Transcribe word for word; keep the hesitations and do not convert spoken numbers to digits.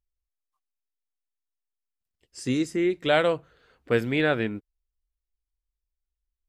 Sí, sí, claro. Pues mira, de